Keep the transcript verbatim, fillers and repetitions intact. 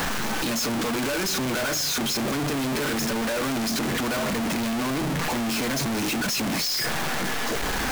Las autoridades húngaras subsecuentemente restauraron la estructura pre-Trianon con ligeras modificaciones.